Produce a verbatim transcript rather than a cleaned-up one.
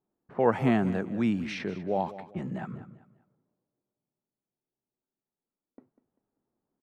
beforehand that we should walk in them.